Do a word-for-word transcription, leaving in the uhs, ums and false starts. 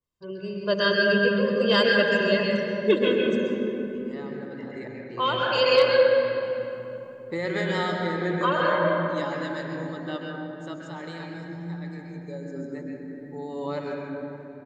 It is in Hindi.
दूँगी, बता दूँगी कि तू तो याद कर रही है। ठीक है, आपने बता दिया। ठीक और है। फेयरवेल फेयरवेल हाँ, फेयरवेल में और याद है मेरे को, मतलब सब साड़ियाँ पहन के आ गई थी गर्ल्स उस दिन। और